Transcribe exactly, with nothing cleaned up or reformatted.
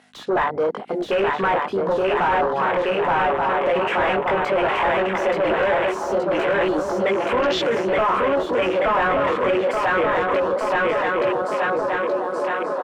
landed and gave my people firewater, gave firewater. They drank until the heavens and the earth and the earth. They foolishly thought they found, they found, they found, they found, they found, they found.